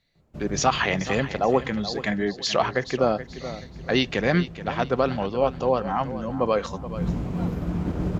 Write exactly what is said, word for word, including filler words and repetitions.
صح يعني فاهم، في الاول كانوا ز- كانوا بيسرقوا حاجات كده اي كلام، لحد بقى الموضوع اتطور معاهم ان هم بقى يخططوا.